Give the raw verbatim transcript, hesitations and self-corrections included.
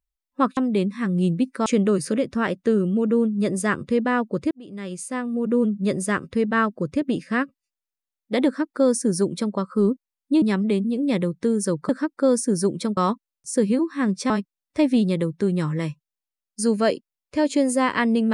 hoặc trăm đến hàng nghìn Bitcoin. Chuyển đổi số điện thoại từ module nhận dạng thuê bao của thiết bị này sang module nhận dạng thuê bao của thiết bị khác đã được hacker sử dụng trong quá khứ, như nhắm đến những nhà đầu tư giàu có. Hacker sử dụng trong có sở hữu hàng trăm thay vì nhà đầu tư nhỏ lẻ. Dù vậy, theo chuyên gia an ninh mạng,